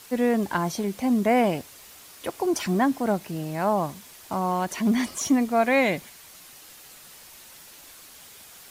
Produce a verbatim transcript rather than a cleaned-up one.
들은 아실 텐데 조금 장난꾸러기예요. 어 장난치는 거를